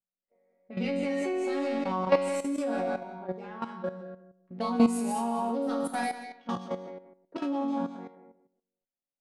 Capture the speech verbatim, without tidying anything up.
L'exercice cinq si euh, on regarde dans l'histoire, les ancêtres changeaient. Tout le monde changeait.